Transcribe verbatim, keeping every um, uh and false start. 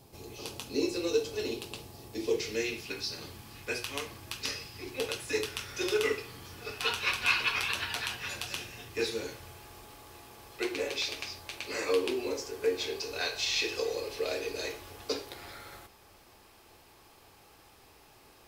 Needs another twenty before Tremaine flips out. Best part? What's it? Delivered. Guess where? Brick Mansions. Now, who wants to venture into that shithole on a Friday night?